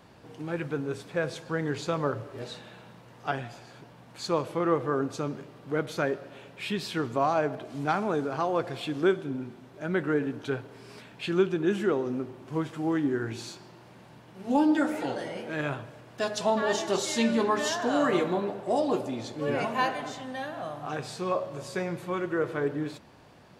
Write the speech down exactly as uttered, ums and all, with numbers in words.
It might have been this past spring or summer. Yes. I saw a photo of her on some website. She survived not only the Holocaust, she lived and emigrated to, she lived in Israel in the post-war years. Wonderful. Really? Yeah. That's almost a singular story among all of these. Yeah. How did you know? I saw the same photograph I had used.